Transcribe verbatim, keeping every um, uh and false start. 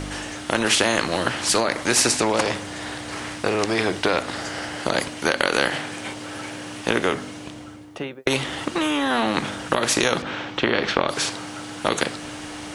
understand it more. So like this is the way that it'll be hooked up, like there, there. It'll go T V, Roxio to your Xbox. Okay.